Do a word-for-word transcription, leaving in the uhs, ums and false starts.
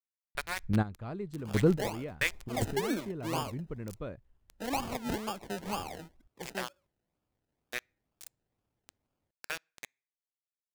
நான் காலேஜ்ல முதல் தடவையா ஒரு ஃபினான்ஷியல் அவார்ட் வின் பண்ணினப்ப